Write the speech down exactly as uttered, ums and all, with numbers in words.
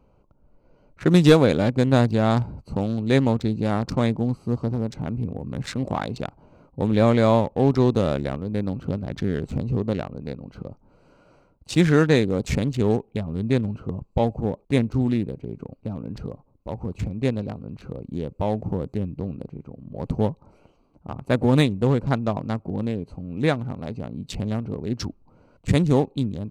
视频结尾来跟大家从 Lemo 这家创业公司和它的产品我们升华一下，我们聊聊欧洲的两轮电动车乃至全球的两轮电动车。其实这个全球两轮电动车包括电助力的这种两轮车，包括全电的两轮车，也包括电动的这种摩托啊，在国内你都会看到，那国内从量上来讲以前两者为主，全球一年